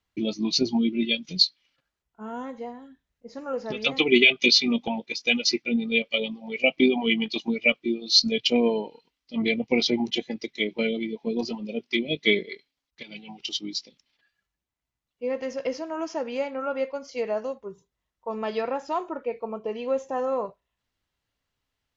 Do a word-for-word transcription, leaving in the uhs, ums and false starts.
las luces muy brillantes. Ah, ya. Eso no lo No sabía. tanto brillantes, sino como que estén así prendiendo y apagando muy rápido, movimientos muy rápidos. De hecho, también por eso hay mucha gente que juega videojuegos de manera activa que, que daña mucho su vista. Fíjate, eso, eso no lo sabía y no lo había considerado, pues, con mayor razón, porque como te digo, he estado